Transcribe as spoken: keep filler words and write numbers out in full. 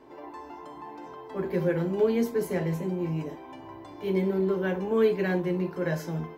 porque fueron muy especiales en mi vida. Tienen un lugar muy grande en mi corazón.